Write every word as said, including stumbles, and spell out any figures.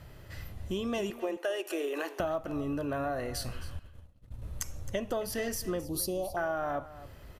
y me di cuenta de que no estaba aprendiendo nada de eso. Entonces me puse a